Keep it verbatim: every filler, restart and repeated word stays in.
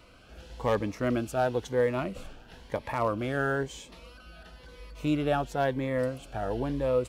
Carbon trim inside looks very nice. Got power mirrors, heated outside mirrors, power windows,